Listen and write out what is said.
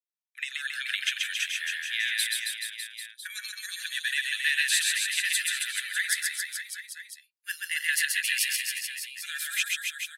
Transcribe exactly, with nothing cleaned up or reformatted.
Well, it has